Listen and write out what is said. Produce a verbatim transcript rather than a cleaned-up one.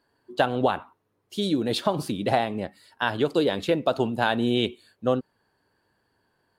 จังหวัดที่อยู่ในช่องสีแดงเนี่ยอ่ะยกตัวอย่างเช่นปทุมธานีนน